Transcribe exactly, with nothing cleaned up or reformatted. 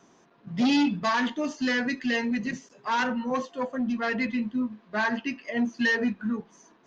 The Balto-Slavic languages are most often divided into Baltic and Slavic groups.